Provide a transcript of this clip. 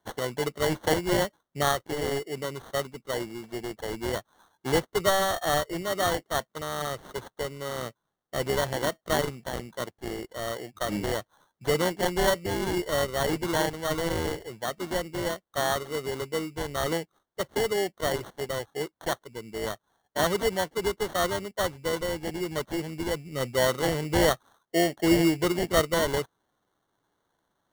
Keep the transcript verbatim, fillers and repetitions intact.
Discounted price ਚਾਹੀਦੇ ਆ, ਨਾ ਕਿ ਇਹਨਾਂ ਨੂੰ ਸਰਜ ਪ੍ਰਾਈਜ਼ ਜਿਹੜੇ ਚਾਹੀਦੇ ਆ। ਲਿਫਟ ਦਾ ਇਹਨਾਂ ਦਾ ਇੱਕ ਆਪਣਾ ਸਿਸਟਮ ਜਿਹੜਾ ਹੈਗਾ ਪ੍ਰਾਈਮ ਟਾਈਮ ਕਰਕੇ ਉਹ ਕਰਦੇ ਆ। ਜਦੋਂ ਕਹਿੰਦੇ ਆ ਵੀ ਰਾਈਡ ਲੈਣ ਵਾਲੇ ਵੱਧ ਜਾਂਦੇ ਆ ਕਾਰ ਅਵੇਲੇਬਲ ਦੇ ਨਾਲੋਂ, ਤਾਂ ਫਿਰ ਉਹ ਪ੍ਰਾਈਸ ਜਿਹੜਾ ਉਹ ਚੱਕ ਦਿੰਦੇ ਆ। ਇਹੋ ਜਿਹੇ ਮੌਕੇ ਦੇ ਉੱਤੇ ਸਾਰਿਆਂ ਨੂੰ ਭੱਜ ਦੌੜ ਜਿਹੜੀ ਮਚੀ ਹੁੰਦੀ ਆ, ਦੌੜ ਰਹੇ ਹੁੰਦੇ ਆ। ਉਹ ਕੋਈ ਉਬਰ ਵੀ ਕਰਦਾ, ਲਿਫਟ